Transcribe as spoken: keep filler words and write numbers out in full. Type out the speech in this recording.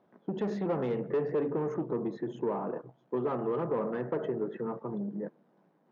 Successivamente si è riconosciuto bisessuale, sposando una donna e facendosi una famiglia.